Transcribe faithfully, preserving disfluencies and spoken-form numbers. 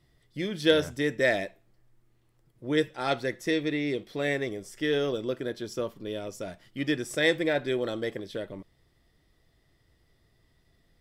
You just yeah. did that with objectivity and planning and skill and looking at yourself from the outside. You did the same thing I do when I'm making a track on my